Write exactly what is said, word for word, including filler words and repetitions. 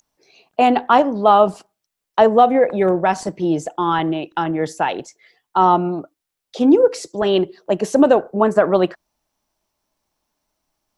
And I love, I love your, your recipes on, on your site. Um, can you explain like some of the ones that really